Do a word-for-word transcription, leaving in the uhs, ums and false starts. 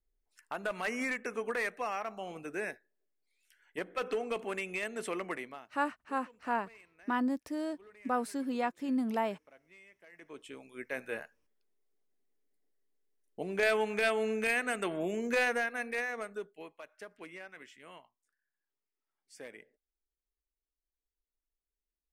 அந்த மையிருட்டுக்கு கூட எப்ப ஆரம்பம் வந்தது? எப்ப தூங்க போனீங்கன்னு சொல்ல முடியுமா? ஹா ஹா ஹா मानोथो बावसो हैयाखै नोंलाय? பிரஜையே கழடி போச்சு உங்ககிட்ட. இந்த உங்க உங்க உங்கன்னு அந்த உங்க தானங்க வந்து பச்சை பொய்யான விஷயம். சரி,